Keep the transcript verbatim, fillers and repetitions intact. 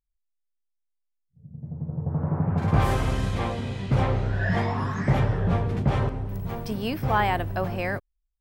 Do you fly out of O'Hare